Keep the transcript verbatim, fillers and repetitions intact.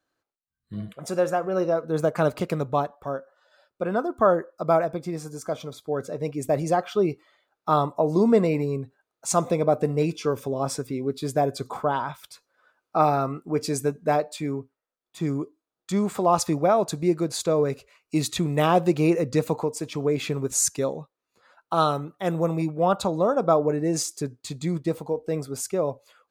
Mm. And so there's that really, that there's that kind of kick in the butt part. But another part about Epictetus' discussion of sports, I think, is that he's actually um, illuminating something about the nature of philosophy, which is that it's a craft, um, which is that, that to, to do philosophy well, to be a good Stoic, is to navigate a difficult situation with skill. Um, and when we want to learn about what it is to, to do difficult things with skill,